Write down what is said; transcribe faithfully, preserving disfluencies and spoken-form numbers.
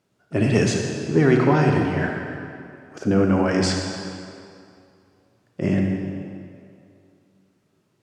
And it is very quiet in here, with no noise. And